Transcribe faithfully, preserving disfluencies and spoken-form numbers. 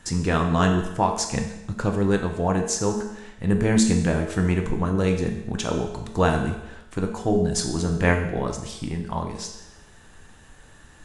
dressing gown lined with foxskin, a coverlet of wadded silk, and a bearskin bag for me to put my legs in, which I welcomed gladly, for the coldness was unbearable as the heat in August.